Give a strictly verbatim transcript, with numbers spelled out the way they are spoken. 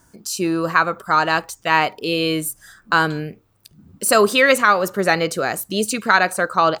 to have a product that is um, – so here is how it was presented to us. These two products are called